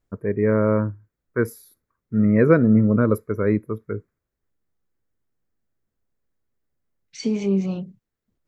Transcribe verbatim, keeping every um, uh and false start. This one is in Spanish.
Materia, pues, ni esa ni ninguna de las pesaditas, pues. Sí, sí, sí.